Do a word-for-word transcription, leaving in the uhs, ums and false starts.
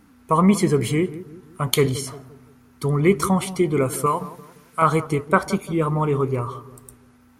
Parmi ces objets, un calice, dont l'étrangeté de la forme arrêtait particulièrement les regards.